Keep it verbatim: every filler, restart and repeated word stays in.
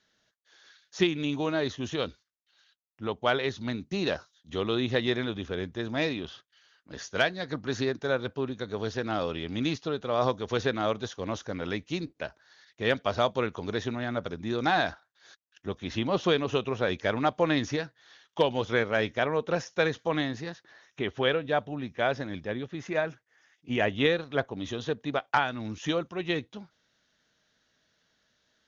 sin ninguna discusión, lo cual es mentira. Yo lo dije ayer en los diferentes medios. Me extraña que el presidente de la República, que fue senador, y el ministro de Trabajo, que fue senador, desconozcan la ley quinta, que hayan pasado por el Congreso y no hayan aprendido nada. Lo que hicimos fue nosotros radicar una ponencia, como se radicaron otras tres ponencias que fueron ya publicadas en el Diario Oficial, y ayer la Comisión Séptima anunció el proyecto